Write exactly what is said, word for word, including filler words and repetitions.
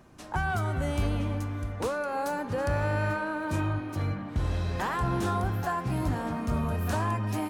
All things were done. I don't know if I can, I don't know if I can.